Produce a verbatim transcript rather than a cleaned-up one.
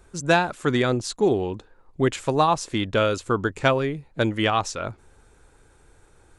is that for the unschooled, which philosophy does for Berkeley and Vyasa.